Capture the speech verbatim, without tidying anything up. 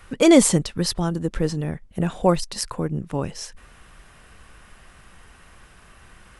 "Innocent," responded the prisoner in a hoarse, discordant voice.